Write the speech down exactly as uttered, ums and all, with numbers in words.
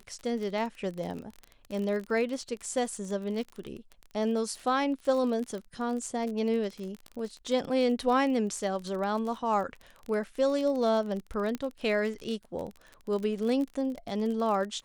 extended after them, in their greatest excesses of iniquity, and those fine filaments of consanguinity which gently entwine themselves around the heart, where filial love and parental care is equal, will be lengthened and enlarged